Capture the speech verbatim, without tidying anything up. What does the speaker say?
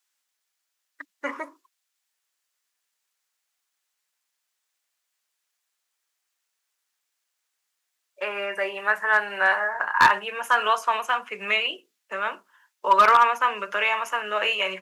آآ زي مثلًا أجيب مثلًا الوصفة مثلًا في دماغي تمام، وأجربها مثلًا بطريقة مثلًا اللي هو إيه يعني